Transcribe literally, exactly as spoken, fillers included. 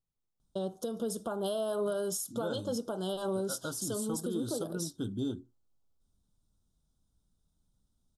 É, Tampas e Panelas, Planetas Velho, e Panelas, a- assim, são músicas sobre, muito sobre legais. M P B,